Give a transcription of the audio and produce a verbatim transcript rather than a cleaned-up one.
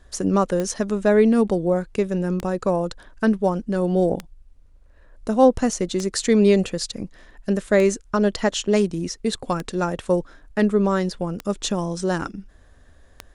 and mothers have a very noble work given them by God and want no more. The whole passage is extremely interesting, and the phrase unattached ladies is quite delightful and reminds one of Charles Lamb.